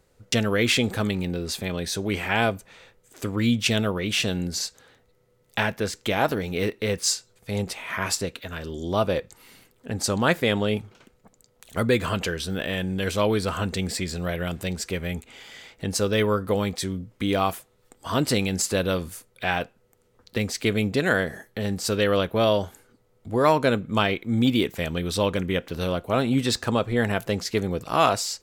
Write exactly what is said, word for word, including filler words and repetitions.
generation coming into this family. So we have three generations at this gathering. It, it's fantastic, and I love it. And so my family are big hunters, and, and there's always a hunting season right around Thanksgiving. And so they were going to be off hunting instead of at Thanksgiving dinner. And so they were like, well, we're all going to, my immediate family was all going to be up to, they're like, why don't you just come up here and have Thanksgiving with us?